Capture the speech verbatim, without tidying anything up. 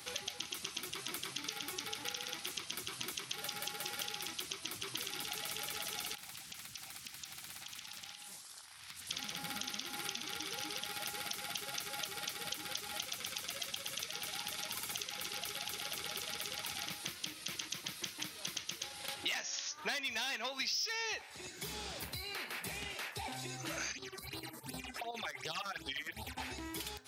Yes! ninety-nine! Holy shit! Oh my god, dude.